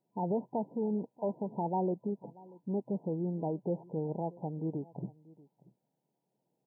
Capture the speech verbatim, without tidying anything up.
Adostasun oso zabaletik nekez egin daitezke urrats handirik.